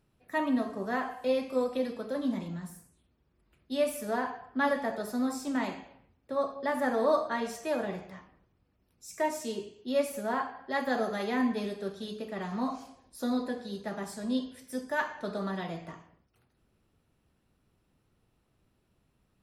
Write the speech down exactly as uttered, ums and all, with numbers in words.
神の子が栄光を受けることになります。イエスはマルタとその姉妹とラザロを愛しておられた。しかしイエスはラザロが病んでいると聞いてからも、その時いた場所にふつかとどまられた。